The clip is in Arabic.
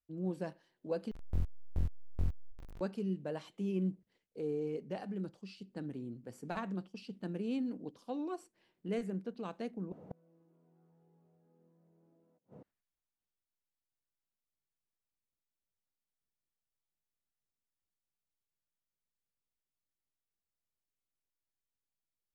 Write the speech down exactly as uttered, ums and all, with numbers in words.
موزه، واكل واكل بلحتين. آه، ده قبل ما تخش التمرين. بس بعد ما تخش التمرين وتخلص لازم تطلع تاكل.